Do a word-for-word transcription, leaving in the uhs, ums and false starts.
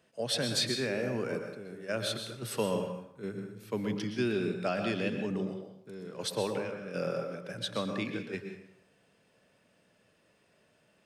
Årsagen til det er jo, at jeg er så glad for, øh, for mit lille dejlige land mod nord, øh, og stolt af at være dansker og en del af det.